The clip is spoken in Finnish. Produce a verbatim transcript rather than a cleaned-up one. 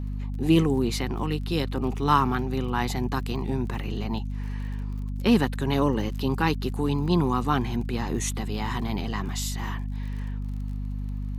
Viluisen oli kietonut laamanvillaisen takin ympärilleni. Eivätkö ne olleetkin kaikki kuin minua vanhempia ystäviä hänen elämässään?